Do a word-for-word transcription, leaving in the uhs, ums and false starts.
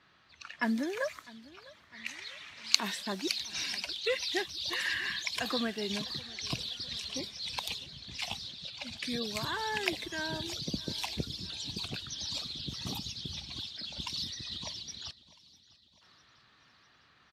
Andando, hasta aquí, a cometernos. ¿Sí? ¡Qué guay, Cram!